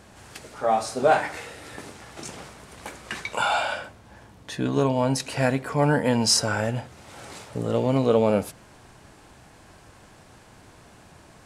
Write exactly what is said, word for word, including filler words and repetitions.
across the back. Two little ones, catty corner inside. A little one, a little one.